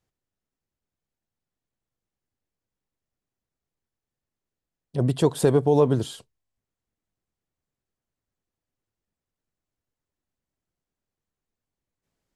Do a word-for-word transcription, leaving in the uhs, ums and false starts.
Ya birçok sebep olabilir.